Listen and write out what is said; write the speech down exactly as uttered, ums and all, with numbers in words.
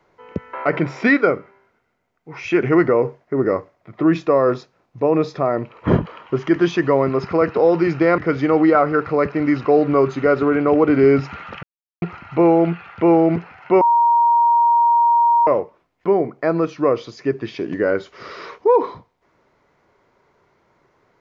I can see them. Oh, shit. Here we go. Here we go. The three stars. Bonus time. Let's get this shit going. Let's collect all these damn, because, you know, we out here collecting these gold notes. You guys already know what it is. Boom, boom, boom. Oh, boom. Endless rush. Let's get this shit, you guys. Whew.